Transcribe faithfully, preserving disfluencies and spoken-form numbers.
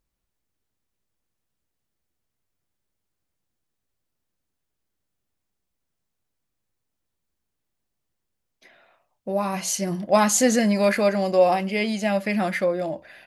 哇，行，哇，谢谢你给我说这么多，你这些意见我非常受用。